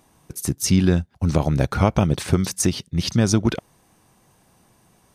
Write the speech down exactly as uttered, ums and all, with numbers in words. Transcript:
Ziele und warum der Körper mit fünfzig nicht mehr so gut